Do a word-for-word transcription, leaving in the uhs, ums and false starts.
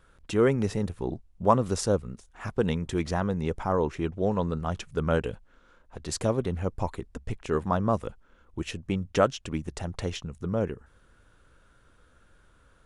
During this interval, one of the servants, happening to examine the apparel she had worn on the night of the murder, had discovered in her pocket the picture of my mother, which had been judged to be the temptation of the murderer.